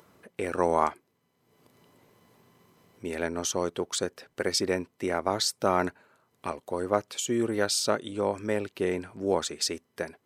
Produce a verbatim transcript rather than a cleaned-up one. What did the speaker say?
eroa. Mielenosoitukset presidenttiä vastaan alkoivat Syyriassa jo melkein vuosi sitten.